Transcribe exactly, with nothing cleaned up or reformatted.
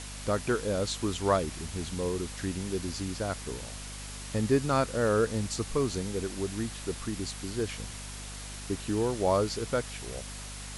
Doctor S was right in his mode of treating the disease after all, and did not err in supposing that it would reach the predisposition. The cure was effectual.